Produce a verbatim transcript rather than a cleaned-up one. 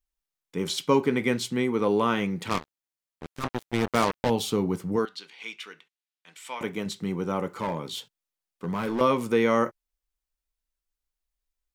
They have spoken against me with a lying tongue, and compassed me about also with words of hatred, and fought against me without a cause. For my love they are